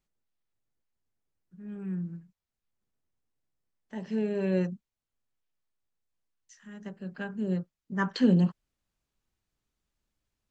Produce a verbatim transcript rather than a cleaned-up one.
อืมแต่คือใช่แต่คือก็คือนับถือใน